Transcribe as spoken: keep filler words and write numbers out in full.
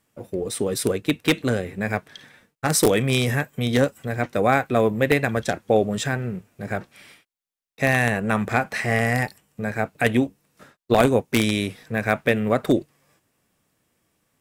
โอ้โหสวยสวยกิ๊บกิ๊บเลยนะครับถ้าสวยมีฮะมีเยอะนะครับแต่ว่าเราไม่ได้นำมาจัดโปรโมชั่นนะครับแค่นำพระแท้นะครับอายุร้อยกว่าปีนะครับเป็นวัตถุ